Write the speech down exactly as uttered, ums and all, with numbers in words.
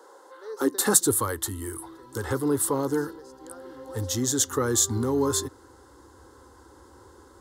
I testify to you that Heavenly Father and Jesus Christ know us